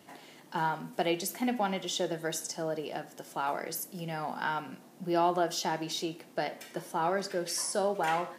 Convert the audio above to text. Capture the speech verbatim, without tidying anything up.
Um, but I just kind of wanted to show the versatility of the flowers. You know, um, we all love shabby chic, but the flowers go so well